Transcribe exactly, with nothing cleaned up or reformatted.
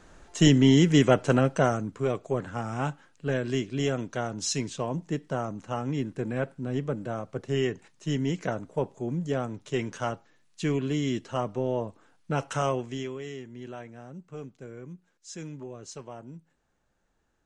ที่มีวิวัฒนาการเพื่อกวดหาและหลีกเลี่ยงการสิ่งซ้อมติดตามทางอินเทอร์เน็ตในบรรดาประเทศที่มีการควบคุมอย่างเคร่งครัดจูลี่ทาบอร์นักข่าว วี โอ เอ มีรายงานเพิ่มเติมซึ่งบัวสวรรค์